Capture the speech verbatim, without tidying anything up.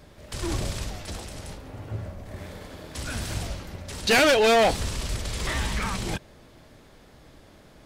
Damn it, Will!